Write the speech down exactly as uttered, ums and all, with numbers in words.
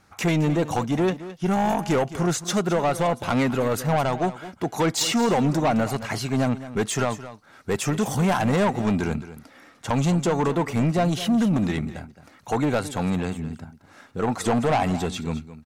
막혀 있는데 거기를 이렇게 옆으로 스쳐 들어가서 방에 들어가서 생활하고 또 그걸 치울 엄두가 안 나서 다시 그냥 외출하고, 외출도 거의 안 해요, 그분들은. 정신적으로도 굉장히 힘든 분들입니다. 거길 가서 정리를 해줍니다. 여러분 그 정도는 아니죠, 지금.